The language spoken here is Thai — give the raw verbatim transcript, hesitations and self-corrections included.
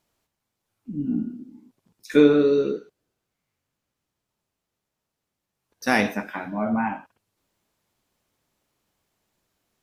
อืมคือใช่สาขาน้อยมาก